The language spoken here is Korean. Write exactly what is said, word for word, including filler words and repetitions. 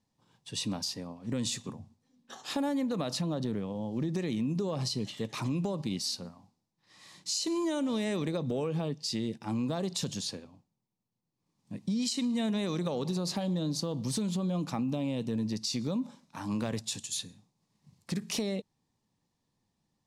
조심하세요. 이런 식으로. 하나님도 마찬가지로 우리들을 인도하실 때 방법이 있어요. 십 년 후에 우리가 뭘 할지 안 가르쳐 주세요. 이십 년 후에 우리가 어디서 살면서 무슨 소명 감당해야 되는지 지금 안 가르쳐 주세요. 그렇게